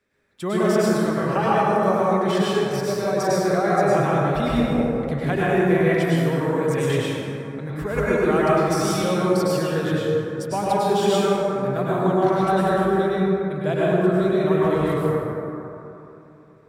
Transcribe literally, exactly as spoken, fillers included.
Join us as we cover high-level leadership and step-by-step guides on how people, a competitive advantage for your organization. I'm incredibly proud to be the C E O of Secure Vision, sponsor of this show, and the number one contract recruiting, embedded recruiting, and R P O firm.